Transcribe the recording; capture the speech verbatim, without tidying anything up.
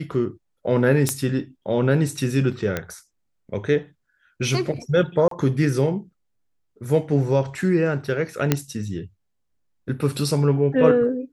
que on anesthésie, on anesthésie le T-Rex. OK? Je pense même pas que des hommes vont pouvoir tuer un T-Rex anesthésié. Ils peuvent tout simplement pas le... Euh,